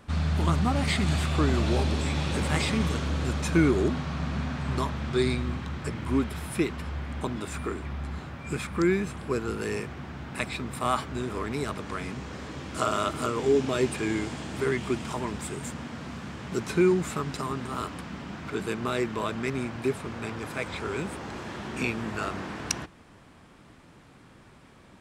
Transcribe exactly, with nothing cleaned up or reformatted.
Well, not actually the screw wobbling, it's actually the, the tool not being a good fit on the screw. The screws, whether they're Action Fasteners or any other brand, uh, are all made to very good tolerances. The tools sometimes aren't, because they're made by many different manufacturers in um,